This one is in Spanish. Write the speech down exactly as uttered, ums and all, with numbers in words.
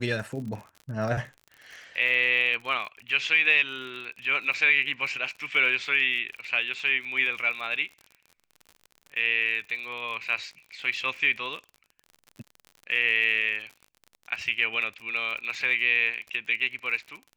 de fútbol. A ver. Eh, bueno, yo soy del... Yo no sé de qué equipo serás tú, pero yo soy... O sea, yo soy muy del Real Madrid. Eh, tengo... O sea, soy socio y todo. Eh, así que bueno, tú no, no sé de qué, de qué equipo eres tú.